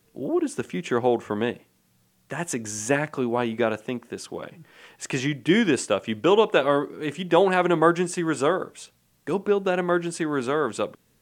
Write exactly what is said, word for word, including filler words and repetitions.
what does the future hold for me? That's exactly why you got to think this way. It's because you do this stuff. You build up that, or if you don't have an emergency reserves, go build that emergency reserves up.